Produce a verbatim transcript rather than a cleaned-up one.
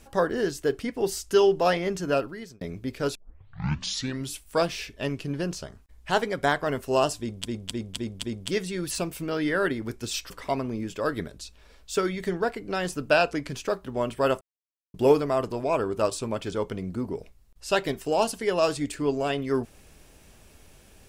part is that people still buy into that reasoning because it seems fresh and convincing. Having a background in philosophy big, big, big, big, gives you some familiarity with the commonly used arguments, so you can recognize the badly constructed ones right off, blow them out of the water without so much as opening Google. Second, philosophy allows you to align your